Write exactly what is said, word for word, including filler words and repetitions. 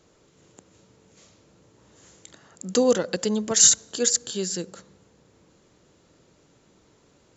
дура это не башкирский язык